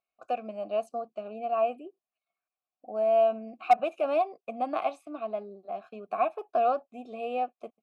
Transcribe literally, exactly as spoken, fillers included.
أكتر من الرسم والتلوين العادي، وآمم حبيت كمان إن أنا أرسم على الخيوط، عارفة الطرات دي اللي هي بتت